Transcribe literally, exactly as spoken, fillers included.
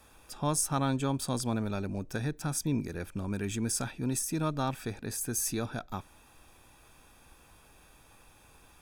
تا سرانجام سازمان ملل متحد تصمیم گرفت نام رژیم صهیونیستی را در فهرست سیاه اف